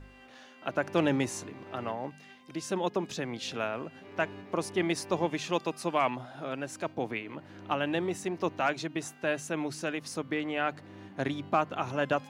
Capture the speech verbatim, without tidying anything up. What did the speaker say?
A tak to nemyslím, ano. Když jsem o tom přemýšlel, tak prostě mi z toho vyšlo to, co vám dneska povím, ale nemyslím to tak, že byste se museli v sobě nějak rýpat a hledat